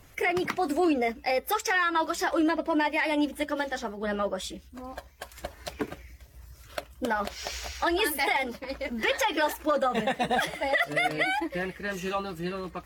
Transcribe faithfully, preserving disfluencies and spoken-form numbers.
Krenik podwójny. Co chciała Małgosia ujma, bo pomawia, a ja nie widzę komentarza w ogóle Małgosi. No. No. On jest ten. Byczek rozpłodowy. Ten krem zielony w zieloną